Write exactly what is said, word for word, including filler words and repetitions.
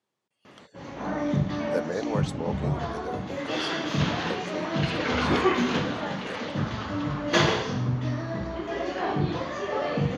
The men were smoking and they were discussing the trade stories. It was great.